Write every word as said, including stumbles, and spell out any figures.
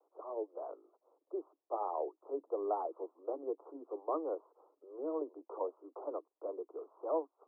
Tell them, this bow take the life of many a chief among us, merely because you cannot bend it yourself.